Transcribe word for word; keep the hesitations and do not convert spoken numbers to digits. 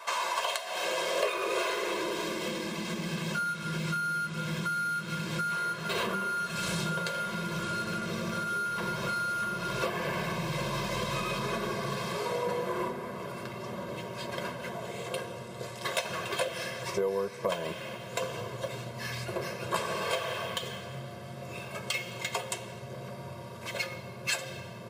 Still works fine.